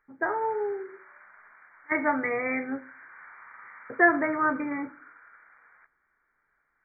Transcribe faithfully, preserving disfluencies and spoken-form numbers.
Então, mais ou menos. Também um ambiente